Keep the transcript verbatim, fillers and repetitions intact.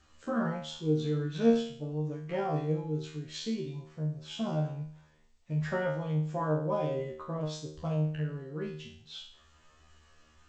Ference was irresistible that Gallia was receding from the Sun and traveling far away across the planetary regions.